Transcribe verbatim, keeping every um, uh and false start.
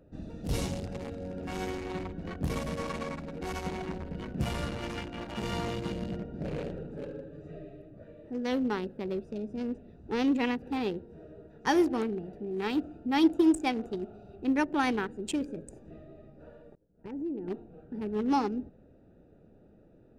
Hello, my fellow citizens. I'm John F. Kennedy. I was born May twenty-ninth, nineteen seventeen, in Brookline, Massachusetts. As you know, I have a mom